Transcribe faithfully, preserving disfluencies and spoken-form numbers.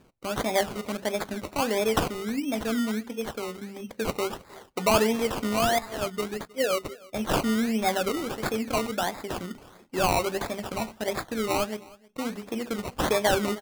Então, assim, a gás africano parece muito calórico, assim, mas é muito gostoso, muito gostoso. O barulho, assim, é delicioso. Assim, é uma delícia, tem um caldo baixo, assim. E a água descendo assim, nossa, parece que lava tudo, aquilo tudo que chega no